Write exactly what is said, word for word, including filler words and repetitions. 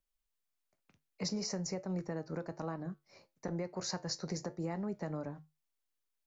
És llicenciat en literatura catalana i també ha cursat estudis de piano i tenora.